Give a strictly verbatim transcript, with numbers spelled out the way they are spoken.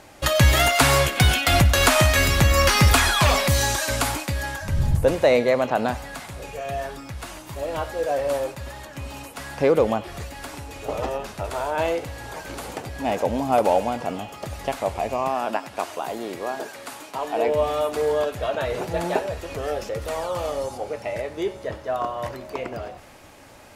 Tính tiền cho em anh Thịnh ơi. Để hết dưới đây em. Thiếu được không anh? Ờ, thoải mái. Cái này cũng hơi bộn anh Thịnh ơi. Chắc là phải có đặt cọc lại gì quá. Ông mua, đây... mua cỡ này chắc chắn là chút nữa là sẽ có một cái thẻ vi ai pi dành cho weekend rồi.